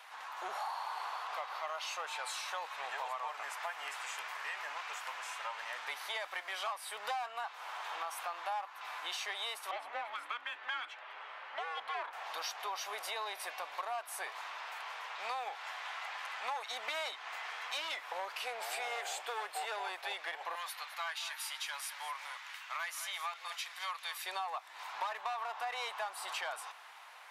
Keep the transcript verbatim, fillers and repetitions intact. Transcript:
Ух, как хорошо сейчас щелкнул поворот. У сборной Испании есть еще две минуты, чтобы сравнять. Де Хеа прибежал сюда на, на стандарт. Еще есть возможность добить мяч. Молотор! Да что ж вы делаете-то, братцы? Ну, ну и бей! И Окинфеев что делает, Игорь? Просто тащит сейчас сборную России в одну четвертую финала. Борьба вратарей там сейчас.